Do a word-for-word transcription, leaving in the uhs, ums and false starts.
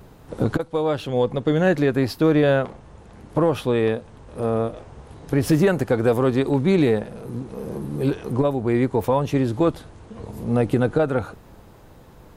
Как по-вашему, вот напоминает ли эта история прошлые э, прецеденты, когда вроде убили главу боевиков, а он через год на кинокадрах